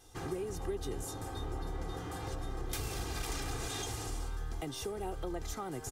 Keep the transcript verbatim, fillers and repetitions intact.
raise bridges, and short out electronics